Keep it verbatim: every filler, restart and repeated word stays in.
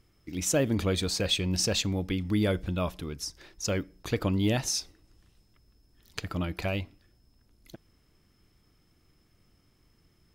Save and close your session. The session will be reopened afterwards. So click on yes, click on OK.